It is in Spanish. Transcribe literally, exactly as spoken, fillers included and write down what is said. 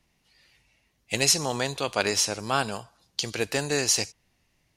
En ese momento aparece Hermano, quien pretende desesperadamente